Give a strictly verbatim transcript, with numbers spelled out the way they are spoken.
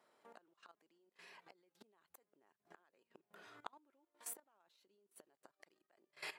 المحاضرين الذين اعتدنا عليهم. عمره سبعة وعشرين سنة تقريبا،